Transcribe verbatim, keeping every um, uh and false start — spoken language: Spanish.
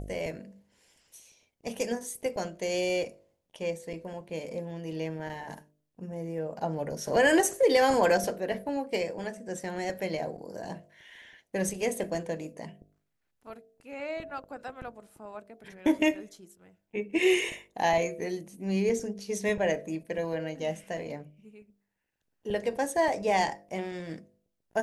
Este, es que no sé si te conté que estoy como que en un dilema medio amoroso. Bueno, no es un dilema amoroso, pero es como que una situación medio peleaguda. Pero si quieres te cuento ahorita. ¿Por qué no? Cuéntamelo, por favor, que primero quiero el chisme. Ay, el- mi vida es un chisme para ti, pero bueno, ya está bien. Lo que pasa ya, em,